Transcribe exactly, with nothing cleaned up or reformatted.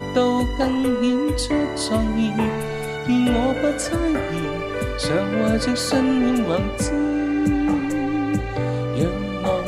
都更顯出在意，而我不猜疑，常懷着信念宏志，仰望